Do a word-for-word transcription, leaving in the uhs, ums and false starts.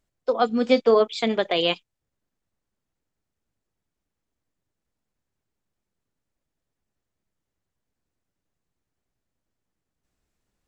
तो अब मुझे दो ऑप्शन बताइए।